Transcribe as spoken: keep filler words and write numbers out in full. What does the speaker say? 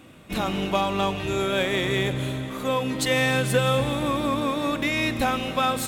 Thẳng vào lòng người không che giấu, đi thẳng vào